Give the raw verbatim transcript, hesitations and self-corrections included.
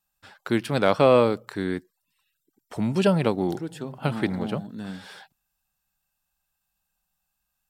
그 일종의 나사 그 본부장이라고 그렇죠. 할 수 어, 있는 거죠. 어, 네.